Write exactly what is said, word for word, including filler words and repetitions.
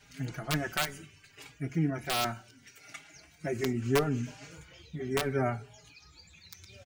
nikafanya kazi, lakini masaa ya jioni jioni nilianza